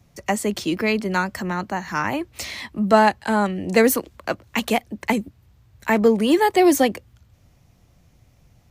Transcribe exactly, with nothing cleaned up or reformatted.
S A Q grade did not come out that high, but um there was a, I get I I believe that there was like